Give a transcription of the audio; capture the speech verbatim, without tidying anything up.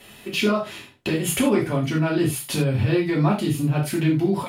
Der Historiker und Journalist Helge Mathiesen hat zu dem Buch